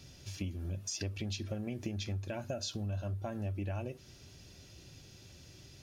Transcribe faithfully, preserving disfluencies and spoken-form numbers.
Il film si è principalmente incentrata su una campagna virale